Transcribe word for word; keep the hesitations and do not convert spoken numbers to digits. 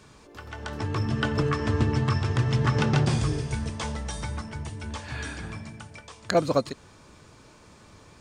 Ganz